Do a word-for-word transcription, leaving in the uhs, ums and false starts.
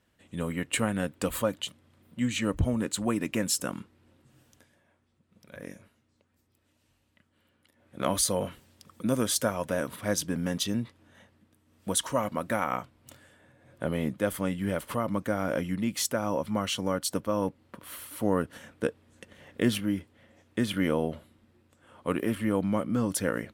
You know, you're trying to deflect, use your opponent's weight against them. And also, another style that has been mentioned was Krav Maga. I mean, definitely you have Krav Maga, a unique style of martial arts developed for the Israel, Israel or the Israel military.